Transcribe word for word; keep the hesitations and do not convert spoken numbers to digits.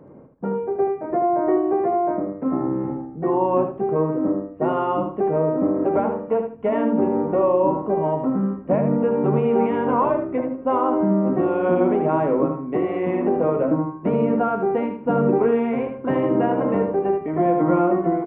North Dakota, South Dakota, Nebraska, Kansas, Oklahoma, Texas, Louisiana, Arkansas, Missouri, Iowa, Minnesota. These are the states of the Great Plains and the Mississippi River runs through.